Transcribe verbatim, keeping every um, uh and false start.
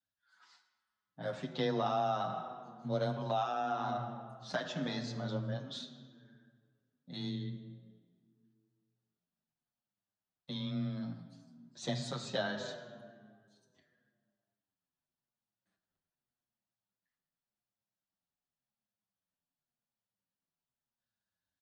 Aí eu fiquei lá, morando lá sete meses mais ou menos. E em ciências sociais.